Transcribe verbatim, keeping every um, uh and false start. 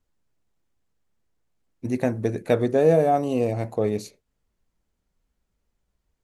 دي كانت بد... كبداية يعني كويسة.